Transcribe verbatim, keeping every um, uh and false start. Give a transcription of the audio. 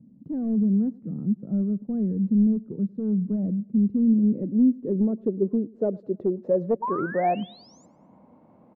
Hotels and restaurants are required to make or serve bread containing at least as much of the wheat substitutes as Victory bread.